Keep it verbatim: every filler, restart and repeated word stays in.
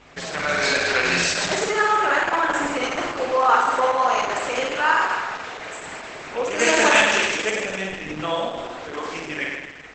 Extremadamente naturalista. Este tiene algo que ver con los incidentes que hubo hace poco en la selva. Directamente, directamente no, pero indirectamente.